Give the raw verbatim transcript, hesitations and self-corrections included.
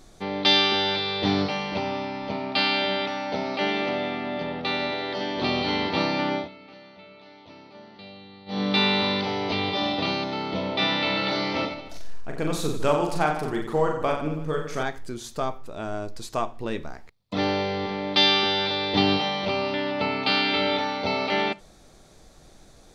I can also double tap the record button per track to stop uh, to stop playback.